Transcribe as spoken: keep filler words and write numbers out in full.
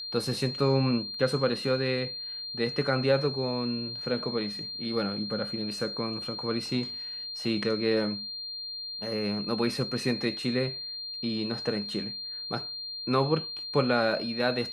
Entonces siento un caso parecido de, de este candidato con Franco Parisi. Y bueno, y para finalizar con Franco Parisi, sí, creo que eh, no podéis ser presidente de Chile y no estar en Chile. Más, no por, por la idea de